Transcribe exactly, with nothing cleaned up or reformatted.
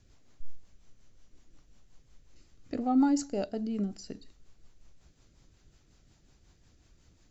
первомайская одиннадцать